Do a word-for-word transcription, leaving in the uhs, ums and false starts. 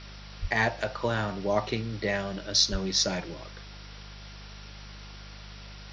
At a clown walking down a snowy sidewalk.